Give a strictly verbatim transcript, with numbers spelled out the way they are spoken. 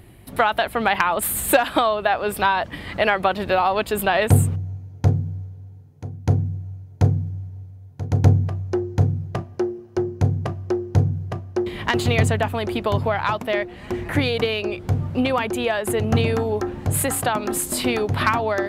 Brought that from my house, so that was not in our budget at all, which is nice. Engineers are definitely people who are out there creating new ideas and new systems to power